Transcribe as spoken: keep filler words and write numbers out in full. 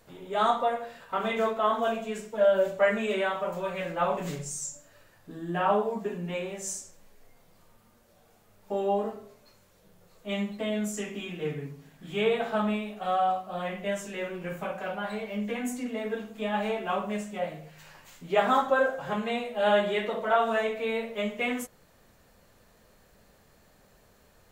यहाँ पर हमें जो काम वाली चीज पढ़नी है यहाँ पर वो है लाउडनेस, लाउडनेस और इंटेंसिटी लेवल। ये हमें इंटेंस लेवल रेफर करना है। इंटेंसिटी लेवल क्या है, लाउडनेस क्या है। यहां पर हमने आ, ये तो पढ़ा हुआ है कि इंटेंस